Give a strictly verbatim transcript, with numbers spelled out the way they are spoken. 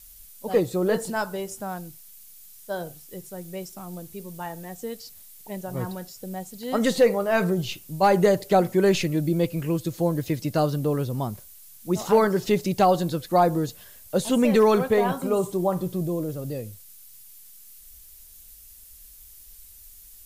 Okay, like, so let's... It's not based on subs. It's like based on when people buy a message. Depends on right. how much the message is. I'm just saying, on average, by that calculation, you'd be making close to four hundred fifty thousand dollars a month. With no, four hundred fifty thousand subscribers, assuming they're all paying close to one to two dollars a day.